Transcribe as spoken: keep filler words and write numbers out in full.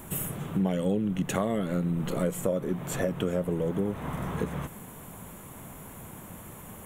my own guitar, and I thought it had to have a logo. It